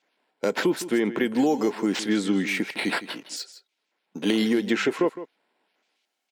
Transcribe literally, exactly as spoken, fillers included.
отсутствием предлогов и связующих частиц. Для ее дешифровки